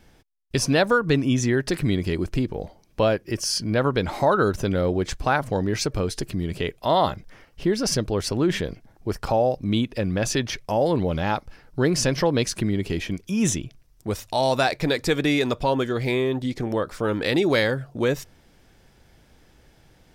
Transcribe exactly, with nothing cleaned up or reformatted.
It's never been easier to communicate with people, but it's never been harder to know which platform you're supposed to communicate on. Here's a simpler solution. With call, meet, and message all in one app, RingCentral makes communication easy. With all that connectivity in the palm of your hand, you can work from anywhere with